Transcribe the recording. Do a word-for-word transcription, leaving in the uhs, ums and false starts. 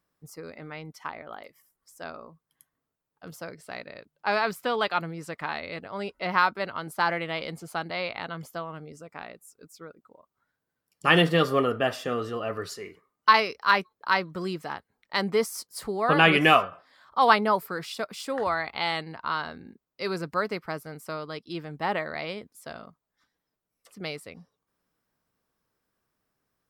to in my entire life. So I'm so excited. I, I'm still like on a music high. It only it happened on Saturday night into Sunday, and I'm still on a music high. It's it's really cool. Nine Inch Nails is one of the best shows you'll ever see. I I, I believe that. And this tour. Well, now was, you know. Oh, I know for sh- sure. And um, it was a birthday present, so like even better, right? So it's amazing.